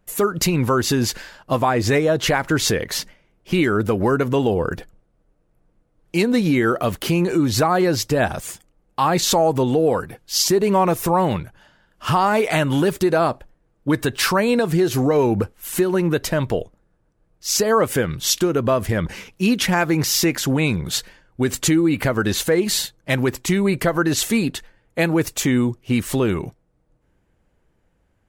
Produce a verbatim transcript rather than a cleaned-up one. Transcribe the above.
thirteen verses of Isaiah chapter six. Hear the word of the Lord. In the year of King Uzziah's death, I saw the Lord sitting on a throne, high and lifted up, with the train of his robe filling the temple. Seraphim stood above him, each having six wings. With two he covered his face, and with two he covered his feet, and with two he flew.